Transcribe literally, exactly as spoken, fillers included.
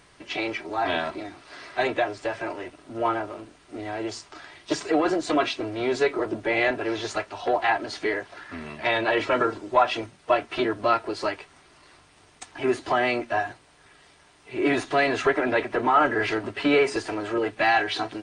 change your life. Yeah. You know, I think that was definitely one of them. You know, I just, just it wasn't so much the music or the band, but it was just like the whole atmosphere. Mm-hmm. And I just remember watching, like, Peter Buck was like, he was playing, uh, he was playing this record, and like the monitors or the P A system was really bad or something.